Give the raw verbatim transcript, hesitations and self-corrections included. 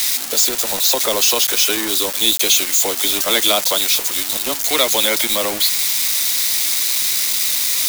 Beszéltem a szakállas saskesejű, ez a négy keserű faj közül a leglátványosabb, hogy úgy mondjam. Korábban eltűnt már a